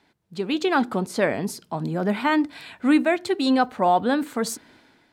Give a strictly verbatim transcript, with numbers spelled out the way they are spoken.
The original concerns, on the other hand, revert to being a problem for